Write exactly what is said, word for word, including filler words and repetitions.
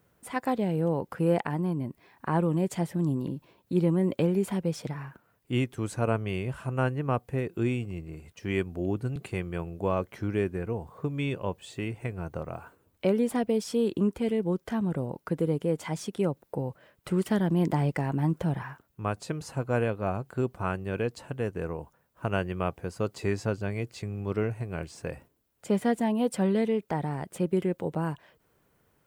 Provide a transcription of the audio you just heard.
사가랴요 그의 아내는 아론의 자손이니 이름은 엘리사벳이라. 이 두 사람이 하나님 앞에 의인이니 주의 모든 계명과 규례대로 흠이 없이 행하더라. 엘리사벳이 잉태를 못함으로 그들에게 자식이 없고 두 사람의 나이가 많더라. 마침 사가랴가 그 반열의 차례대로 하나님 앞에서 제사장의 직무를 행할세. 제사장의 전례를 따라 제비를 뽑아